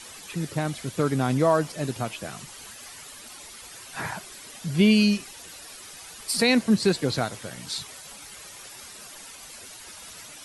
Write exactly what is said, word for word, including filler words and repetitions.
two attempts for thirty-nine yards and a touchdown. The San Francisco side of things.